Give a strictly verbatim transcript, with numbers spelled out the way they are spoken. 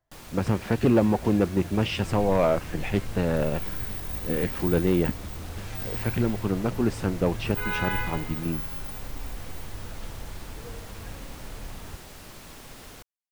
مثلا فاكر لما كنا بنتمشى سوا في الحته الفلانيه، فاكر لما كنا بناكل السندوتشات مش عارف عند مين.